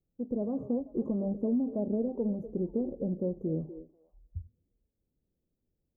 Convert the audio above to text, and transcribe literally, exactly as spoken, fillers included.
su trabajo y comenzó una carrera como escritor en Tokio.